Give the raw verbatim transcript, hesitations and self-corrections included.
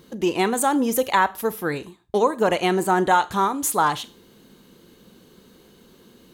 the Amazon Music app for free or go to amazon.com slash